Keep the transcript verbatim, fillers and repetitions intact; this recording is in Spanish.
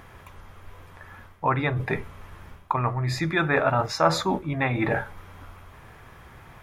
Oriente, con los municipios de Aranzazu y Neira.